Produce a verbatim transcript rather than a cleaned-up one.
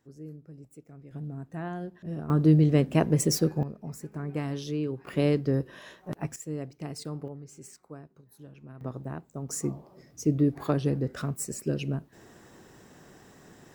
proposer une politique environnementale. Euh, en deux mille vingt-quatre, bien, c'est sûr qu'on on s'est engagé auprès de euh, Accès Habitation Beaumont-Missisquoi pour du logement abordable. Donc, c'est, c'est deux projets de trente-six logements.